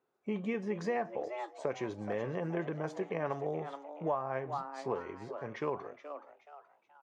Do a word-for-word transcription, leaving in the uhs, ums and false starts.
He gives examples, such as men and their domestic animals, wives, slaves, and children.